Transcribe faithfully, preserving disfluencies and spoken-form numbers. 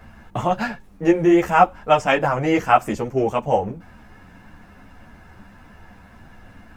อ๋อยินดีครับเราใช้ดาวนี่ครับสีชมพูครับผม